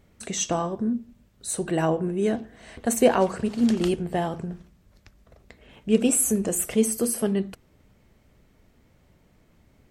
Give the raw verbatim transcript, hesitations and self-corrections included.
gestorben, so glauben wir, dass wir auch mit ihm leben werden. Wir wissen, dass Christus von den